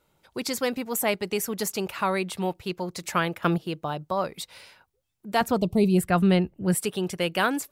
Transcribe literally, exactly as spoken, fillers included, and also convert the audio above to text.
Which is when people say, but this will just encourage more people to try and come here by boat. That's what the previous government was sticking to their guns